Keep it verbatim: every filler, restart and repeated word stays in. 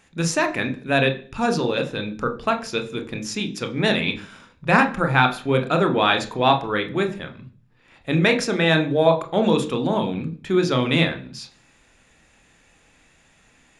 The second, that it puzzleth and perplexeth the conceits of many, that perhaps would otherwise cooperate with him, and makes a man walk almost alone to his own ends.